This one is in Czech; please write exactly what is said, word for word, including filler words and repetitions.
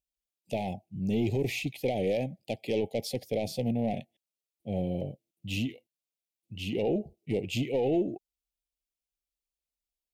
ta nejhorší, která je, tak je lokace, která se jmenuje uh, G, GO, jo, GO